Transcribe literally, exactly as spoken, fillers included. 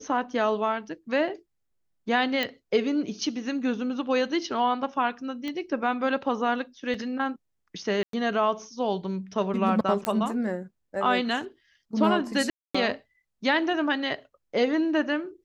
saat yalvardık ve yani evin içi bizim gözümüzü boyadığı için o anda farkında değildik de ben böyle pazarlık sürecinden işte yine rahatsız oldum Bir tavırlardan bunaltın değil falan. mi? Evet. Aynen. Sonra dedim Bunaltıcı ya. ki yani dedim hani evin dedim